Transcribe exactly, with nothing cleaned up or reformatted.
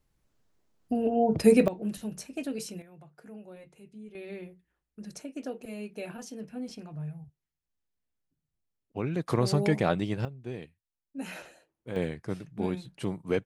어 되게 막 엄청 체계적이시네요. 막 그런 거에 대비를 엄청 체계적이게 하시는 편이신가 봐요. 원래 그런 성격이 어. 아니긴 한데, 네. 네, 그 뭐 네. 좀 웹